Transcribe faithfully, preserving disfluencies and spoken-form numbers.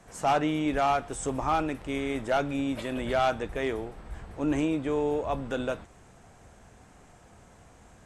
सारी रात सुभान के जागी जिन याद कयो उन्हीं जो अब्दलत।